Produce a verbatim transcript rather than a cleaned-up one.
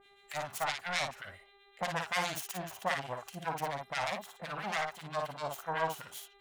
and psychiatry can the phase two study of ketogenic diets and relapse in multiple sclerosis.